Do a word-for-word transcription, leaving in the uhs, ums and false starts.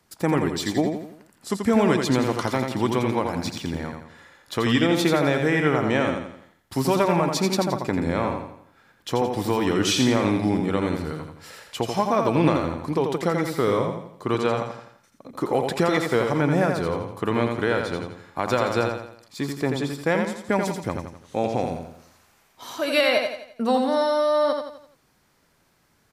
스템을 외치고 수평을 외치면서 가장 기본적인 걸 안 지키네요. 저 이런 시간에 회의를 하면 부서장만 칭찬받겠네요. 저 부서 열심히 하는군 이러면서요. 저 화가 너무 나요. 근데 어떻게 하겠어요? 그러자 그 어떻게 하겠어요? 하면 해야죠. 그러면 그래야죠. 아자아자 시스템 시스템 수평 수평. 어허. 이게 너무